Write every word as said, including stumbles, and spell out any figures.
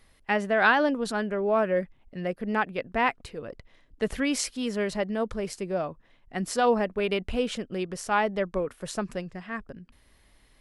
As their island was underwater, and they could not get back to it, the three skeezers had no place to go, and so had waited patiently beside their boat for something to happen.